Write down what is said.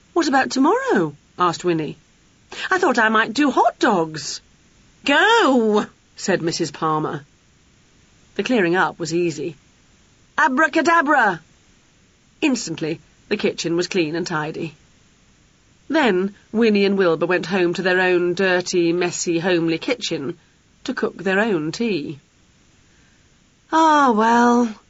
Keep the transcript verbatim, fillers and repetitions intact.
What about tomorrow? Asked Winnie. I thought I might do hot dogs. Go, said Missus Palmer. The clearing up was easy. Abracadabra! Instantly, the kitchen was clean and tidy. Then Winnie and Wilbur went home to their own dirty, messy, homely kitchen to cook their own tea. Ah, well,